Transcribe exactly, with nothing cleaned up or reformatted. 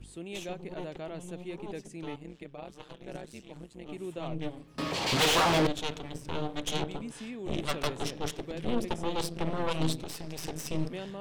सुनिएगा कि अदाकारा सफिया की तकसीम हिंद के बाद कराची पहुंचने की रुदाद। BBC Urdu service Myanmar